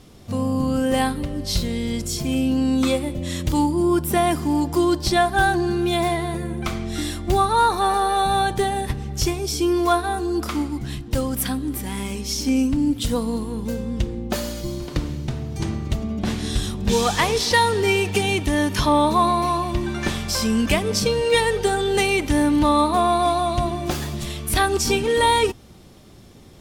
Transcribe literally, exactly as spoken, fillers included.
不了痴情也不在乎故障面，我的千辛万苦都藏在心中。我爱上你给的痛，心甘情愿等你的梦，藏起来